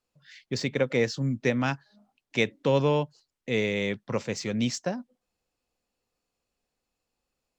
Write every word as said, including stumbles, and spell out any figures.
Yo sí creo que es un tema que todo eh, profesionista